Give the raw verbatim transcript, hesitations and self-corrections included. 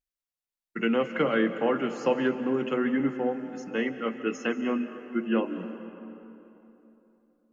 Budynovka, a part of Soviet military uniform, is named after Semyon Budyonny.